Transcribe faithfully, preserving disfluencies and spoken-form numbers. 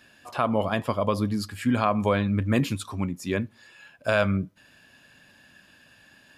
haben, auch einfach aber so dieses Gefühl haben wollen, mit Menschen zu kommunizieren. Ähm,